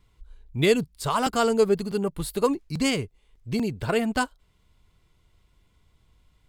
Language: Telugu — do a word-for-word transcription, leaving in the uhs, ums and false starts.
నేను చాలా కాలంగా వెతుకుతున్న పుస్తకం ఇదే. దీని ధర ఎంత?